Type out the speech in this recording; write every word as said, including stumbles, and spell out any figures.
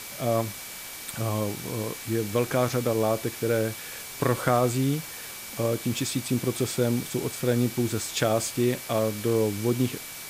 a je velká řada látek, které prochází tím čistícím procesem, jsou odstraněny pouze z části a do vodních